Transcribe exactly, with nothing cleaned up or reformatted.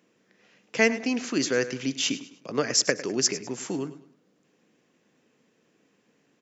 Canteen food is relatively cheap, but not expect to always get good food.